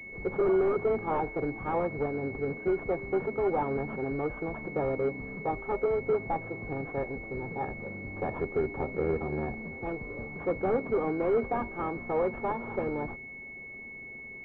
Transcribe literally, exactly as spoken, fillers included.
It's an amazing cause that empowers women to increase their physical wellness and emotional stability while coping with the effects of cancer and chemotherapy. It's actually pretty tough to read on that. Thank you. So go to omaze dot com forward slash shameless